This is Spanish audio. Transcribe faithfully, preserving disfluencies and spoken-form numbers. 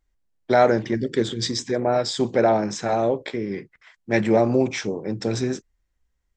Claro, entiendo que es un sistema súper avanzado que me ayuda mucho. Entonces,